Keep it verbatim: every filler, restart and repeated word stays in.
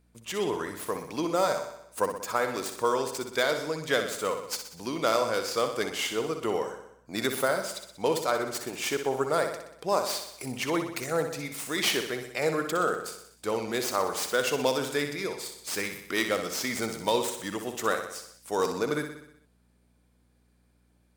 Jewelry from Blue Nile. From timeless pearls to dazzling gemstones, Blue Nile has something she'll adore. Need it fast? Most items can ship overnight. Plus, enjoy guaranteed free shipping and returns. Don't miss our special Mother's Day deals. Save big on the season's most beautiful trends. For a limited